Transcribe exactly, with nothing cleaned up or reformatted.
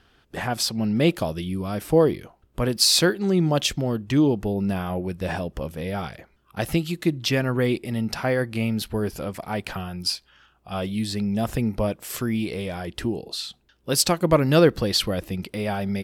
have someone make all the U I for you. But it's certainly much more doable now with the help of A I. I think you could generate an entire game's worth of icons uh, using nothing but free A I tools. Let's talk about another place where I think A I makes